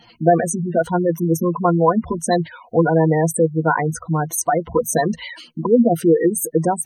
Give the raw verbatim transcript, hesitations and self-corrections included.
Beim S und P fünfhundert sind es null Komma neun Prozent und an der Nasdaq sogar eins Komma zwei Prozent. Grund dafür ist, dass